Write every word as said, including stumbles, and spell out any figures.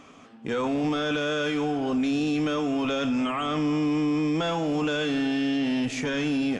يوم لا يغني مولى عن مولى شيئا